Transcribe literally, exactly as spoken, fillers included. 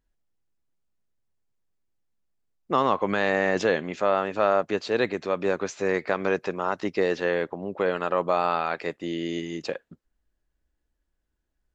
No, no, come, cioè, mi fa, mi fa piacere che tu abbia queste camere tematiche, cioè, comunque è una roba che ti, cioè,